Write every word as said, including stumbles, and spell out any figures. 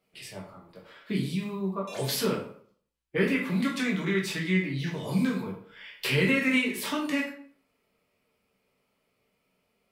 이렇게 생각합니다. 그 이유가 없어요. 애들이 긍정적인 놀이를 즐기는 이유가 없는 거예요. 걔네들이 선택